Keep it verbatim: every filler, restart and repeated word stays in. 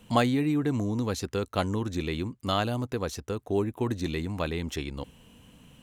മയ്യഴിയുടെ മൂന്ന് വശത്ത് കണ്ണൂർ ജില്ലയും നാലാമത്തെ വശത്ത് കോഴിക്കോട് ജില്ലയും വലയം ചെയ്യുന്നു.